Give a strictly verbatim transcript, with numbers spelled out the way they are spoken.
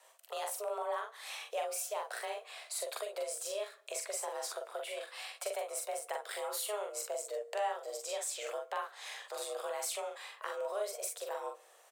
Et à ce moment-là, il y a aussi après ce truc de se dire, est-ce que ça va se reproduire ? Tu sais, t'as une espèce d'appréhension, une espèce de peur de se dire, si je repars dans une relation amoureuse, est-ce qu'il va en